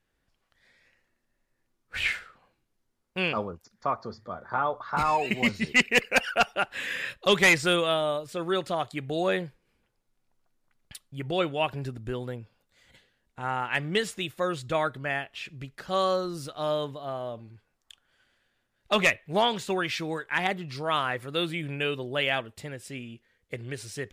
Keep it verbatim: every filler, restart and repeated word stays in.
Mm. I would talk to us about it. How how was it? Okay, so uh, so real talk, your boy, your boy walked into the building. Uh, I missed the first dark match because of. Um, okay, long story short, I had to drive. For those of you who know the layout of Tennessee and Mississippi,